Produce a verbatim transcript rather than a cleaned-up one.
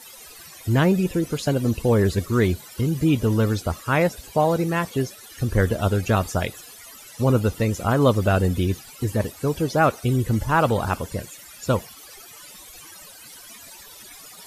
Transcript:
ninety-three percent of employers agree Indeed delivers the highest quality matches compared to other job sites. One of the things I love about Indeed is that it filters out incompatible applicants. So,